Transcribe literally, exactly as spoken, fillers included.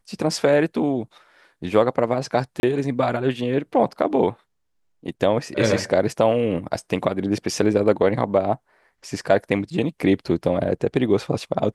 se transfere, tu joga para várias carteiras, embaralha o dinheiro e pronto, acabou. Então, esse- esses É, caras estão. Tem quadrilha especializada agora em roubar esses caras que têm muito dinheiro em cripto. Então, é até perigoso falar, tipo, ah, eu